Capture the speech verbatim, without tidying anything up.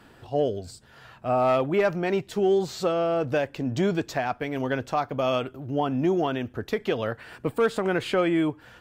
holes. Uh, we have many tools uh, that can do the tapping, and we're going to talk about one new one in particular. But first I'm going to show you